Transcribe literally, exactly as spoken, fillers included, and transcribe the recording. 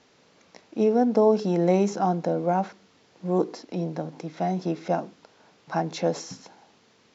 even though he laced on the rough road in the defence he felt punches